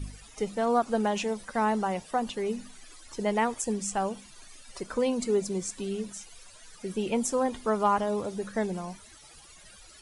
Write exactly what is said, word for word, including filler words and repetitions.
to fill up the measure of crime by effrontery, to denounce himself, to cling to his misdeeds, is the insolent bravado of the criminal.